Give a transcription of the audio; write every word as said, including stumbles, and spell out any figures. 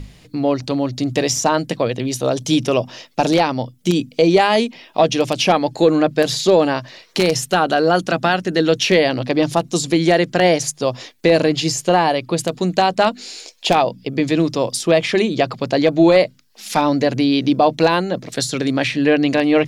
molto molto interessante, come avete visto dal titolo parliamo di A I. Oggi lo facciamo con una persona che sta dall'altra parte dell'oceano, che abbiamo fatto svegliare presto per registrare questa puntata. Ciao e benvenuto su Actually, Jacopo Tagliabue, founder di, di Bauplan, professore di machine learning alla New York